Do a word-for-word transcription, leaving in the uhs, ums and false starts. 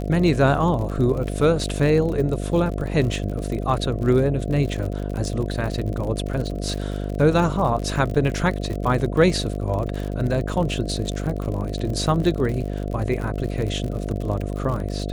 Many there are who at first fail in the full apprehension of the utter ruin of nature as looked at in God's presence, though their hearts have been attracted by the grace of God and their consciences tranquilized in some degree by the application of the blood of Christ.